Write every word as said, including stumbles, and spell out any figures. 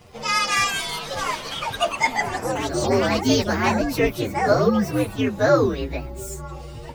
The whole idea behind the church is bows with your bow events.